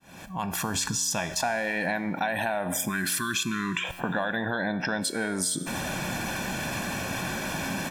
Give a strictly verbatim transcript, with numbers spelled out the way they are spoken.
on first sight. I and I have my first note regarding her entrance is